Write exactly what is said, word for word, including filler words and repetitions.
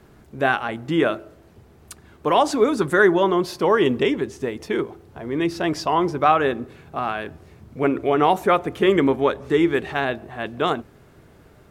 that idea. But also, it was a very well-known story in David's day, too. I mean, they sang songs about it uh, when, when all throughout the kingdom of what David had, had done.